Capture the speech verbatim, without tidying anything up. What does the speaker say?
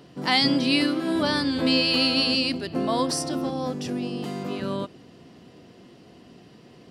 and you and me, but most of all dream